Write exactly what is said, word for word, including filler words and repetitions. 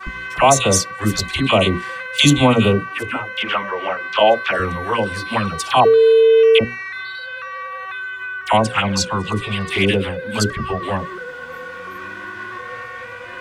process. Rufus Peabody, he's one of the, if not the number one golf player in the world, he's one of the top. On time, sort of looking at data that most people weren't